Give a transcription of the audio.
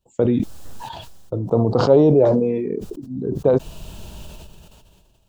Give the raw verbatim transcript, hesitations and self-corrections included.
فريق. انت متخيل يعني التأثير